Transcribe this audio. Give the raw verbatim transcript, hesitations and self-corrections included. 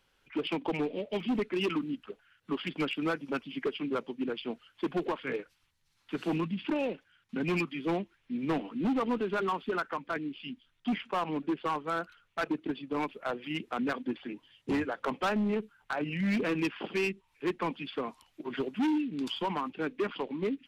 situation comme on, on vient de créer l'O N I P, l'Office national d'identification de la population. C'est pour quoi faire? C'est pour nous distraire. Mais nous nous disons non. Nous avons déjà lancé la campagne ici. Touche pas à mon deux cent vingt, pas de présidence à vie en R D C. Et la campagne a eu un effet retentissant. Aujourd'hui, nous sommes en train d'informer